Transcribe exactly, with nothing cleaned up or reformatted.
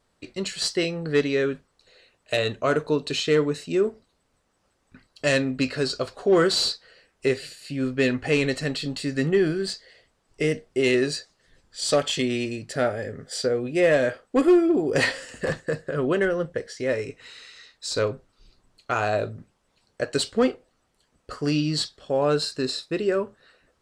interesting video and article to share with you. And because, of course, if you've been paying attention to the news, it is Sochi time. So yeah, woohoo! Winter Olympics, yay. So uh, at this point, please pause this video